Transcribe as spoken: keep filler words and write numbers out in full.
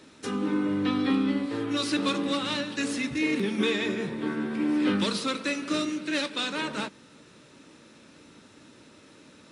No sé por cuál decidirme, por suerte encontré a parada